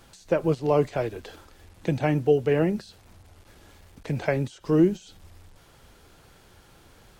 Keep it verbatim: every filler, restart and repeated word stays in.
that was located. Contained ball bearings, contained screws,